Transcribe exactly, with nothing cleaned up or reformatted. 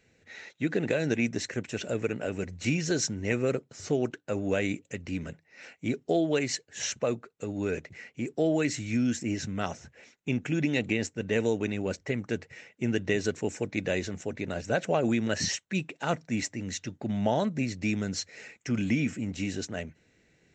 You can go and read the scriptures over and over. Jesus never thought away a demon. He always spoke a word. He always used his mouth, including against the devil when he was tempted in the desert for forty days and forty nights. That's why we must speak out these things, to command these demons to leave in Jesus' name.